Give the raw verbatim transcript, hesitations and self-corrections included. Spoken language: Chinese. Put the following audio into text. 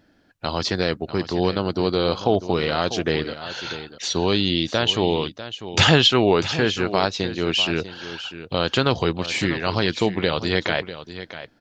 然后现在也不会多那么多的后悔啊之类的。所以，但是我但是我确实发现就是，呃，真的回不去，然后也做不了这些改。